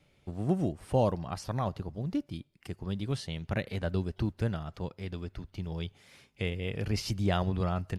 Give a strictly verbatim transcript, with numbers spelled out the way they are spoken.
w w w punto forum astronautico punto i t, che come dico sempre è da dove tutto è nato e dove tutti noi eh, risiediamo durante